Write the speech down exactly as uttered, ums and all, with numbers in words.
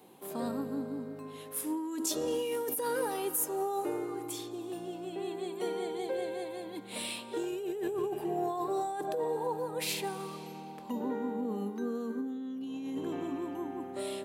仿佛就在昨天，有过多少朋友